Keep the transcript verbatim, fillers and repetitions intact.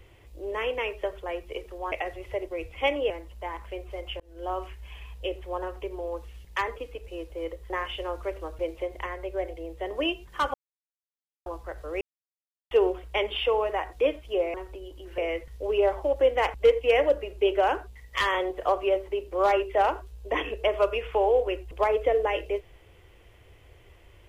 Nine Nights of Light is one, as we celebrate ten years back, Vincent Love. It's one of the most anticipated national Christmas, Vincent and the Grenadines. And we have our preparation to ensure that this year, of the events, we are hoping that this year would be bigger and obviously brighter than ever before, with brighter light this